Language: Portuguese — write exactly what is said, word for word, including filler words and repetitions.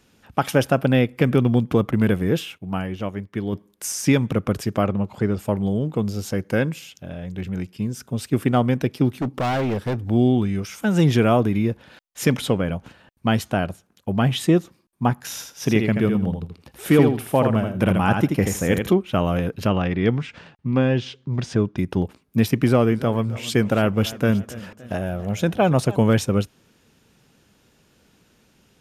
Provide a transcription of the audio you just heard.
Max Verstappen é campeão do mundo pela primeira vez, o mais jovem piloto de sempre a participar numa corrida de Fórmula um, com dezassete anos, em dois mil e quinze. Conseguiu finalmente aquilo que o pai, a Red Bull e os fãs em geral, diria, sempre souberam. Mais tarde ou mais cedo, Max seria, seria campeão, campeão do mundo. Fê-lo de forma, forma dramática, é certo, já lá, já lá iremos, mas mereceu o título. Neste episódio, então, vamos centrar bastante, uh, vamos centrar a nossa conversa bastante